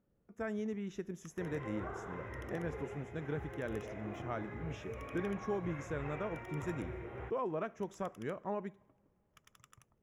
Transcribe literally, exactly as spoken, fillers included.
Zaten yeni bir işletim sistemi de değil aslında. M S DOS'un üstüne grafik yerleştirilmiş hali gibi bir şey. Dönemin çoğu bilgisayarına da optimize değil. Doğal olarak çok satmıyor ama bir